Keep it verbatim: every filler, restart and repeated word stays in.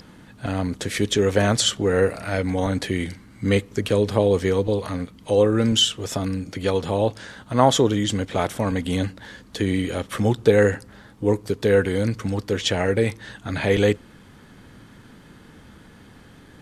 um, to future events where I'm willing to make the Guildhall available and all rooms within the Guildhall, and also to use my platform again to uh, promote their work that they're doing, promote their charity and highlight